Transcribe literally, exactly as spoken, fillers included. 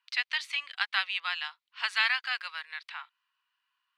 چتر سنگھ اتاوی والا ہزارہ کا گورنر تھا۔